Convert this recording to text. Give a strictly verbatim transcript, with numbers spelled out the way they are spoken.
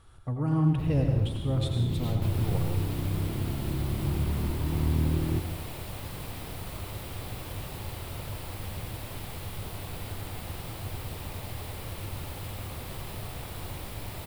A round head was thrust inside the door.